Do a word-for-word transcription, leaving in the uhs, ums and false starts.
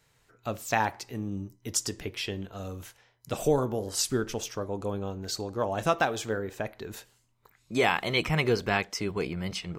of fact in its depiction of the horrible spiritual struggle going on in this little girl. I thought that was very effective. Yeah, and it kind of goes back to what you mentioned